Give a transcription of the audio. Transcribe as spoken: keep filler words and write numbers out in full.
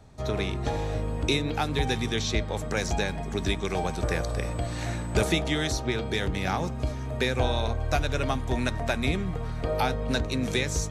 in under the leadership of President Rodrigo Roa Duterte. The figures will bear me out, pero talaga naman pong nagtanim at nag-invest